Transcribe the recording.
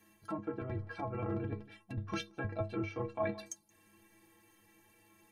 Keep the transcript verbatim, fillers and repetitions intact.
Confederate cavalry and pushed back after a short fight.